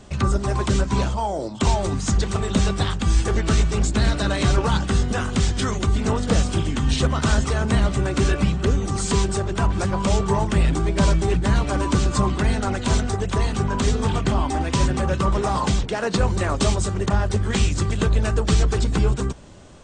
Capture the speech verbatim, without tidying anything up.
Cause I'm never gonna be at home, home. Such a funny look at that. Everybody thinks now that I had a right. Nah, true, you know what's best for you. Shut my eyes down now, can I get a deep blue? Sipping seven up like a full grown man. Even got a beard now, got a looking so grand. On account of the land in the middle of my palm. And I can't admit I don't belong. Gotta jump now, it's almost seventy-five degrees. If you're looking at the wing, I bet you feel the